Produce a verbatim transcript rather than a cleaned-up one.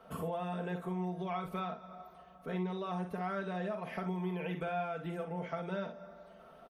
إخوانكم الضعفاء، فإن الله تعالى يرحم من عباده الرحماء